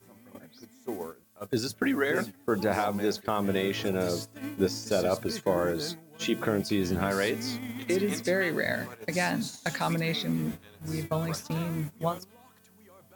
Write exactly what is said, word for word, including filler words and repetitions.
something that could soar. Is this pretty rare for to have this combination of this setup as far as cheap currencies and high rates? It is very rare. Again, a combination we've only seen once